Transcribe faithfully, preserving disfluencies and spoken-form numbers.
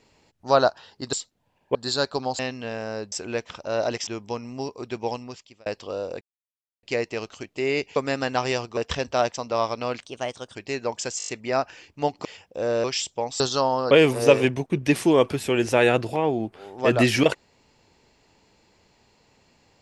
Voilà. Et donc, Ouais. déjà commencé euh, le- euh, Alex de Bournemouth, de Bournemouth qui va être euh, qui a été recruté, quand même un arrière-gauche Trent Alexander-Arnold qui va être recruté, donc ça c'est bien. Mon euh, gauche, je pense, Jean, Ouais, vous euh, avez beaucoup de défauts un peu sur les arrières droits où il y a des voilà. joueurs